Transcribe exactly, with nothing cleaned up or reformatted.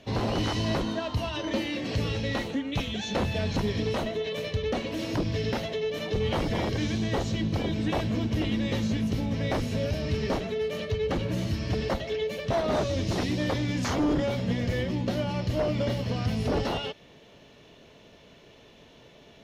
Și plânge cu tine și-ți spune să iei. Cine îți jură mereu că acolo va sta